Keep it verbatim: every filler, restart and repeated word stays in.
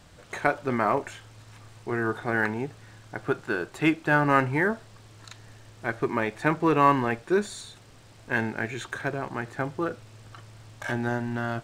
cut them out, whatever color I need. I put the tape down on here. I put my template on like this, and I just cut out my template and then uh,